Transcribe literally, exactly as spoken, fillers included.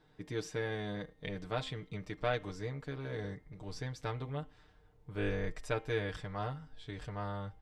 הייתי עושה דבש עם, עם טיפה אגוזים כאלה, גרוסים, סתם דוגמה, וקצת חמה, שהיא חמה